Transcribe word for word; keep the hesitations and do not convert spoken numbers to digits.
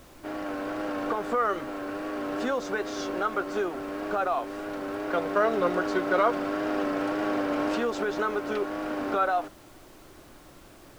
Confirm. Fuel switch number two cut off. Confirm. Number two cut off. Fuel switch number two cut off.